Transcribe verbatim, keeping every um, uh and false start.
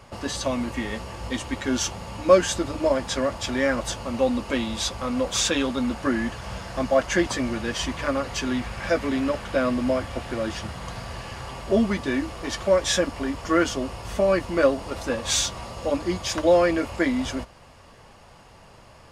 this time of year is because most of the mites are actually out and on the bees and not sealed in the brood, and by treating with this you can actually heavily knock down the mite population. All we do is quite simply drizzle five mil of this on each line of bees.